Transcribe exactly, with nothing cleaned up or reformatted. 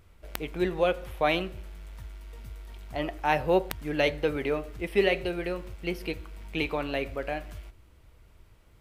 it will work fine. And I hope you like the video. If you like the video, please click, click on like button.